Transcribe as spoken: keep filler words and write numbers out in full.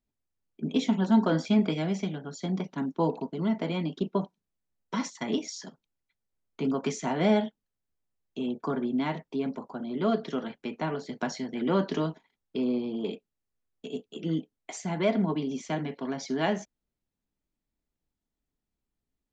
Ellos no son conscientes, y a veces los docentes tampoco, que en una tarea en equipo pasa eso. Tengo que saber eh, coordinar tiempos con el otro, respetar los espacios del otro, eh, eh, saber movilizarme por la ciudad